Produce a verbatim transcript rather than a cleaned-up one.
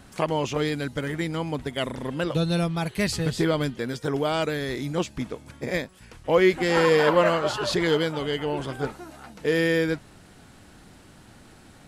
Estamos hoy en el Peregrino, en Monte Carmelo. Donde los marqueses. Efectivamente, en este lugar eh, inhóspito. Hoy que, bueno, sigue lloviendo, ¿qué, qué vamos a hacer? Eh, de